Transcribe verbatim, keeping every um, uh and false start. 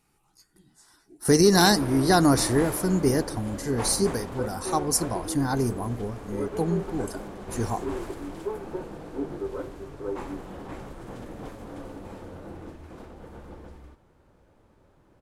斐迪南与亚诺什分别统治西北部的哈布斯堡匈牙利王国与东部的句号。